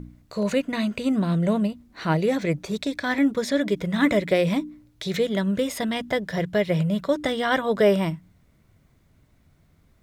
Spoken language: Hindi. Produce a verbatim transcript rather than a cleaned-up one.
कोविड नाइनटीन मामलों में हालिया वृद्धि के कारण बुजुर्ग इतना डर गए हैं कि वे लंबे समय तक घर पर रहने को तैयार हो गए हैं।